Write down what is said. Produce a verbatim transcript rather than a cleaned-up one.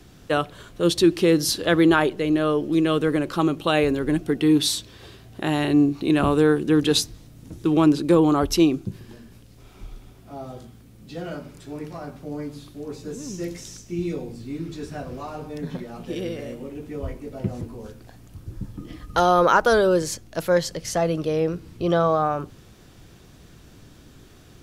Uh, those two kids, every night, they know, we know they're going to come and play and they're going to produce. And, you know, they're, they're just the ones that go on our team. Uh, Jenna, twenty-five points, four assists, six steals. You just had a lot of energy out there yeah. today. What did it feel like to get back on the court? Um, I thought it was a first exciting game. You know, um,